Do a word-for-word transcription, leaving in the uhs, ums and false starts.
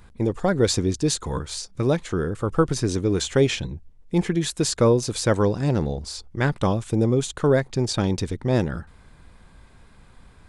In the progress of his discourse, the lecturer, for purposes of illustration, introduced the skulls of several animals, mapped off in the most correct and scientific manner.